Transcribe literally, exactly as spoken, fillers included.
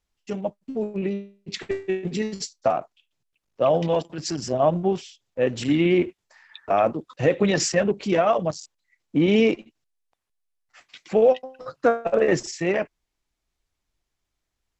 de uma política de Estado. Então, nós precisamos é, de Estado, reconhecendo que há uma... e fortalecer